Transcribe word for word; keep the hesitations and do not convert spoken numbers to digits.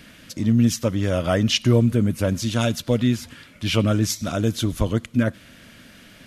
Der Innenminister, wie er reinstürmte mit seinen Sicherheitsbodies, die Journalisten alle zu Verrückten erklärten.